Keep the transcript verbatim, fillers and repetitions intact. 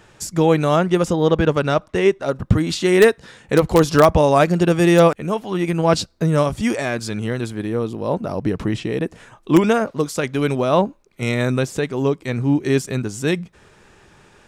going on. Give us a little bit of an update. I'd appreciate it. And of course, drop a like into the video, and hopefully you can watch, you know, a few ads in here in this video as well. That will be appreciated. Luna looks like doing well, and let's take a look at who is in the Zig.